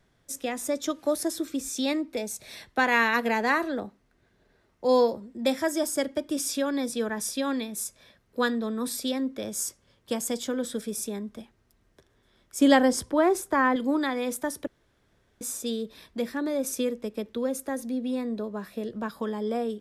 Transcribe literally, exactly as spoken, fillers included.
que has hecho cosas suficientes para agradarlo, o dejas de hacer peticiones y oraciones cuando no sientes que has hecho lo suficiente. Si la respuesta a alguna de estas preguntas es sí, déjame decirte que tú estás viviendo bajo, bajo la ley